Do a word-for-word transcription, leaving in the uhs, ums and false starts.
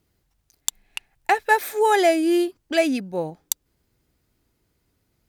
Eƒe fuwo le ɣi kple yibɔ.